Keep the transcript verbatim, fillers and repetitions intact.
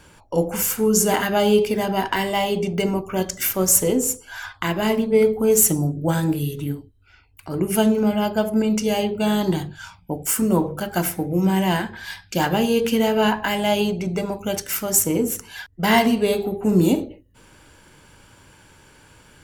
okufuuza abayeekera ba Allied Democratic Forces abaali beekwese mu ggwanga eryo. Oluvannyuma lwa gavumenti ya Uganda okufuna obukakafu obumala nti abayeekera ba Allied Democratic Forces baali beekukumye